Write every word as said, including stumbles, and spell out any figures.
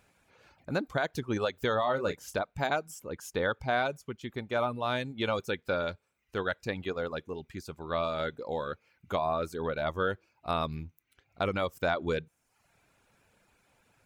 And then practically, like, there are like step pads, like stair pads, which you can get online. You know, it's like the the rectangular, like, little piece of rug or gauze or whatever. Um, I don't know if that would